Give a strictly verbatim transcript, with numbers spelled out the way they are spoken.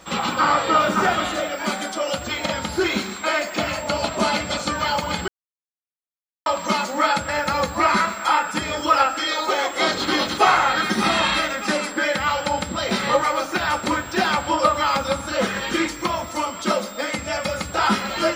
I'm the devastator, my controller D M C, and can't nobody mess around with me. I'll rock, rap, and I'll rock. I deal what I feel and it's real fine. If it's all good and just been, I won't play. Or I was sound put down for the rhymes I say. These flow from jokes, they never stop.